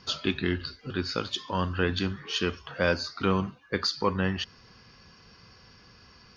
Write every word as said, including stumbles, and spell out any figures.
In the past decades, research on regime shift has grown exponentially.